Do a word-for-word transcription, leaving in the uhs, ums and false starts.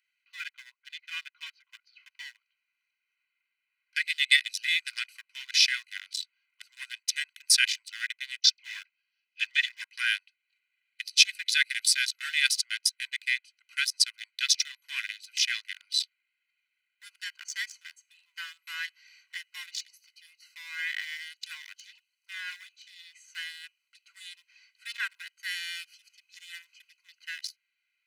political and economic consequences for Poland. Wegener is leading the hunt for Polish shale gas, with more than ten concessions already being explored and many more planned. Its chief executive says early estimates indicate the presence of industrial quantities of shale gas. We've got assessments being done by the Polish Institute for uh, Geology, uh, which is uh, between three hundred fifty million cubic meters